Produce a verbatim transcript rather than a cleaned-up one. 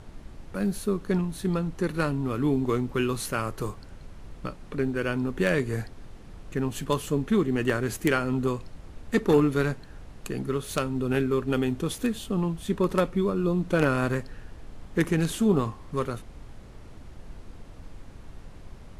Penso che non si manterranno a lungo in quello stato, ma prenderanno pieghe, che non si possono più rimediare stirando, e polvere, che ingrossando nell'ornamento stesso non si potrà più allontanare, e che nessuno vorrà